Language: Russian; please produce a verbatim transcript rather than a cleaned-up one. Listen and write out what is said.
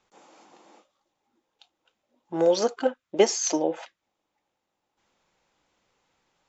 музыка без слов